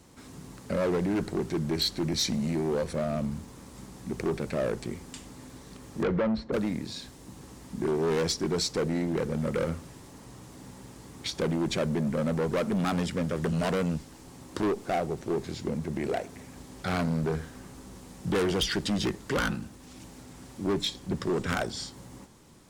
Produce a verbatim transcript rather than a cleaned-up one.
I already reported this to the C E O of um, the Port Authority. We have done studies. The O A S did a study. We had another study which had been done about what the management of the modern port, cargo port is going to be like. And uh, there is a strategic plan which the port has.